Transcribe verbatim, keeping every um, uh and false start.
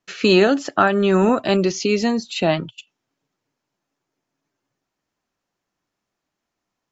fields are new and the seasons change.